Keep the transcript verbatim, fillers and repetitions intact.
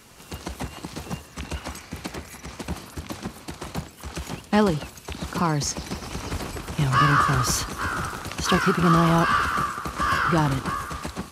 Ellie, cars. Yeah, we're getting close. Start keeping an eye out. Got it.